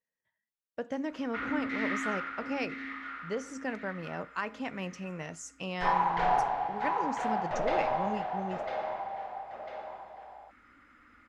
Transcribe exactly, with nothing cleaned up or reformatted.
But then there came a point where it was like, okay, this is gonna burn me out. I can't maintain this, and we're gonna lose some of the joy when we when we